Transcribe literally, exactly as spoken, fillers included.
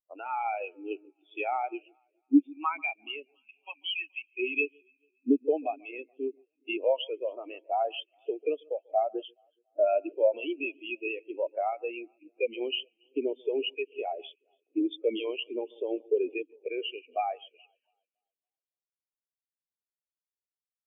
jornais, nos noticiários, o esmagamento de famílias inteiras no tombamento de rochas ornamentais que são transportadas uh, de forma indevida e equivocada em, em caminhões que não são especiais, em os caminhões que não são, por exemplo, pranchas baixas.